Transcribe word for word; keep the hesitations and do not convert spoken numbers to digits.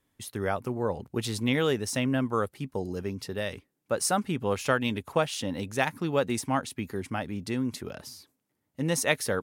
throughout the world, which is nearly the same number of people living today. But some people are starting to question exactly what these smart speakers might be doing to us. In this excerpt,